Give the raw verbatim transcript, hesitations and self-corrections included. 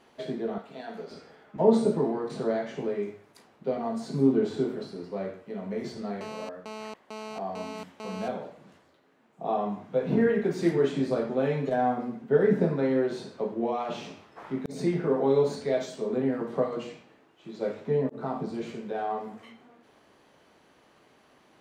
actually did on canvas. Most of her works are actually done on smoother surfaces, like, you know, masonite or, um, or metal. Um, but here you can see where she's like laying down very thin layers of wash. You can see her oil sketch, the linear approach. She's like getting her composition down.